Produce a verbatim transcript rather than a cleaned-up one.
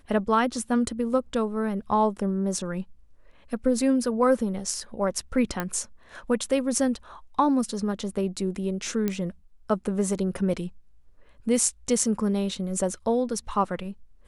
It obliges them to be looked over in all their misery. It presumes a worthiness, or its pretense, which they resent almost as much as they do the intrusion of the visiting committee. This disinclination is as old as poverty.